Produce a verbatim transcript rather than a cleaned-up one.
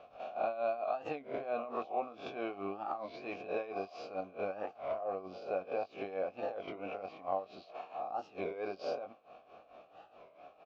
Uh, I think uh, numbers one and two, Anti Fidelis and uh, Hector Harold's uh, Destry, I think they're two interesting horses. Anti Fidelis, um,